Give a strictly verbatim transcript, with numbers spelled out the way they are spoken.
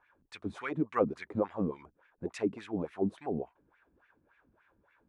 to persuade her brother to come home and take his wife once more.